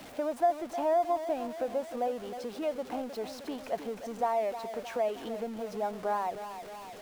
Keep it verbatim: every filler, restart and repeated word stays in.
It was thus a terrible thing for this lady to hear the painter speak of his desire to portray even his young bride.